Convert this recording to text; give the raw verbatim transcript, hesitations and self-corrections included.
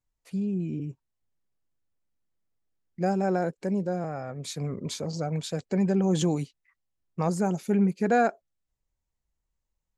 في لا لا لا، التاني ده مش مش قصدي على، مش التاني ده اللي هو جوي. انا قصدي على فيلم كده.